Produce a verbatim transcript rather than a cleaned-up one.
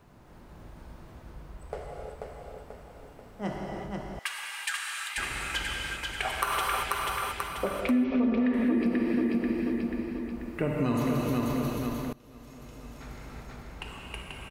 Don't move, don't move.